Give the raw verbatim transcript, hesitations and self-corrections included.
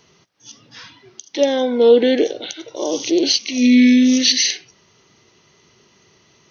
downloaded. I'll just use